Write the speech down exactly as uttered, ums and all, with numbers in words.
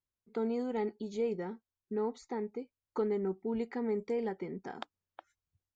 Tony Durán y Lleida, no obstante, condenó públicamente el atentado.